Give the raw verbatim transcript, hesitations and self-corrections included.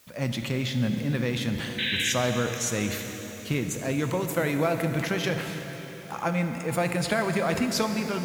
education and innovation with Cyber Safe Kids. Uh, you're both very welcome. Patricia, I mean, if I can start with you, I think some people